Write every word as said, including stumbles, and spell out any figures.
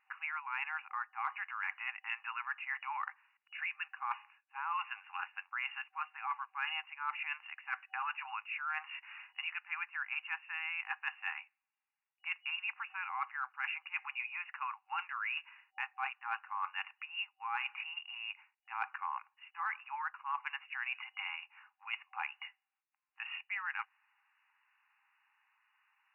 Clear aligners are doctor-directed and delivered to your door. Treatment costs thousands less than braces, plus they offer financing options, accept eligible insurance, and you can pay with your H S A F S A. Get eighty percent off your impression kit when you use code WONDERY at Byte dot com. That's B Y T E dot com. Start your confidence journey today with Byte. The spirit of...